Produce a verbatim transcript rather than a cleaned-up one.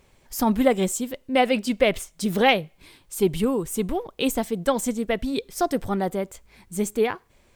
Sans bulle agressive, mais avec du peps, du vrai. C'est bio, c'est bon et ça fait danser tes papilles sans te prendre la tête. Zestea ?